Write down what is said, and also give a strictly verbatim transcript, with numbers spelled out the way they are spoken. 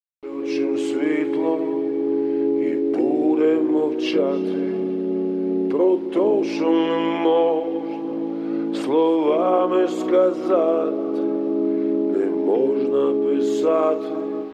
Включим світло і будемо мовчати про те, що не можна словами сказати, не можна писати.